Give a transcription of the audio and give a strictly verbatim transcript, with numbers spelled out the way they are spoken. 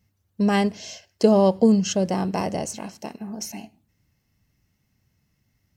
من داغون شدم بعد از رفتن حسین.